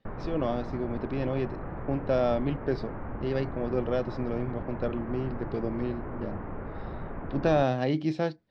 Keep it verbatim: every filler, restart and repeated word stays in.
¿Sí o no? Así como te piden, oye, te- junta mil pesos. Y ahí vais como todo el rato haciendo lo mismo, juntar mil, después dos mil, ya. Puta, ahí quizás